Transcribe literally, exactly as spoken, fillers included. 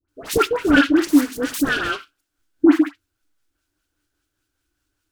Eu preciso desse canal.